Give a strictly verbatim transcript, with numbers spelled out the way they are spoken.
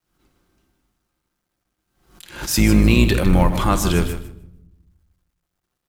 So you need a more positive